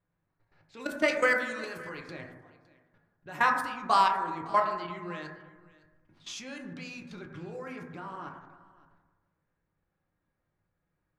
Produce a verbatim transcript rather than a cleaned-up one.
So let's take wherever you live, for example. The house that you buy or the apartment that you rent should be to the glory of God.